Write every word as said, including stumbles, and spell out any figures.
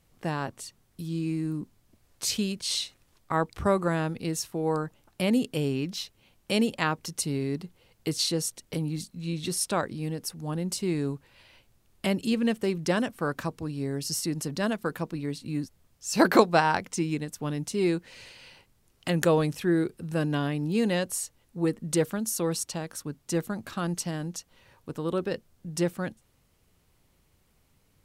that you teach. Our program is for any age, any aptitude. It's just, and you you just start units one and two. And even if they've done it for a couple years, the students have done it for a couple years, you circle back to units one and two and going through the nine units with different source texts, with different content, with a little bit different